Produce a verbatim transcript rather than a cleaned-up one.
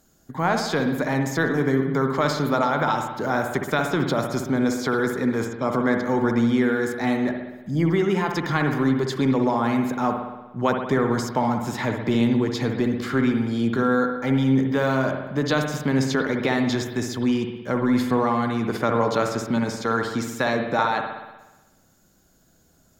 questions, and certainly they, they're questions that I've asked uh, successive justice ministers in this government over the years, and you really have to kind of read between the lines of what their responses have been, which have been pretty meager. I mean, the the justice minister, again, just this week, Arif Virani, the federal justice minister, he said that